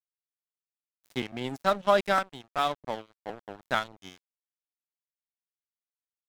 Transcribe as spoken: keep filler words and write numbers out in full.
前面新開間麵包舖好好生意